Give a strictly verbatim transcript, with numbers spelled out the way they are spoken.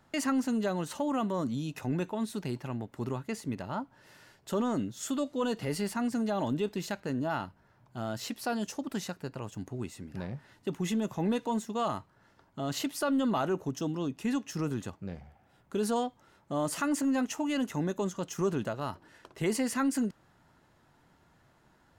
상승장을 서울 한번 이 경매 건수 데이터를 한번 보도록 하겠습니다. 저는 수도권의 대세 상승장은 언제부터 시작됐냐? 어, 십사 년 초부터 시작됐다고 좀 보고 있습니다. 네. 이제 보시면 경매 건수가 어, 십삼 년 말을 고점으로 계속 줄어들죠. 네. 그래서 어, 상승장 초기에는 경매 건수가 줄어들다가 대세 상승